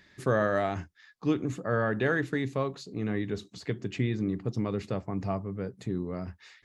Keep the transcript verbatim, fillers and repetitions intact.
For our uh, gluten or our dairy-free folks, you know, you just skip the cheese and you put some other stuff on top of it to uh,